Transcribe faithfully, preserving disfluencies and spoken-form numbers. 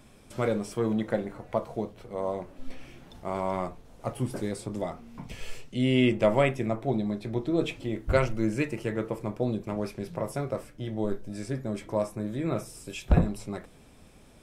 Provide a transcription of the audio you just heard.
несмотря на свой уникальный подход э, э, отсутствия эс о два. И давайте наполним эти бутылочки. Каждую из этих я готов наполнить на восемьдесят процентов, ибо это действительно очень классные вина с сочетанием цена.